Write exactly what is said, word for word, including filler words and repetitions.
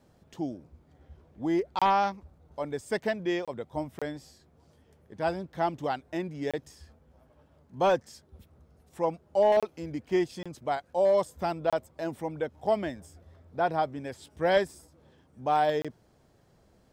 two. We are on the second day of the conference. It hasn't come to an end yet, but from all indications, by all standards, and from the comments that have been expressed by